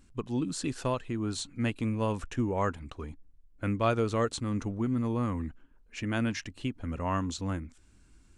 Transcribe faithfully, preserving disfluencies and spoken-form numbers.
But Lucy thought he was making love too ardently, and by those arts known to women alone, she managed to keep him at arm's length.